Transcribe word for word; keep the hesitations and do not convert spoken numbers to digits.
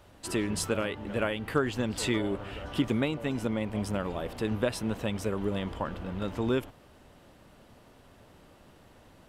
Students that I that I encourage them to keep the main things the main things in their life, to invest in the things that are really important to them, to live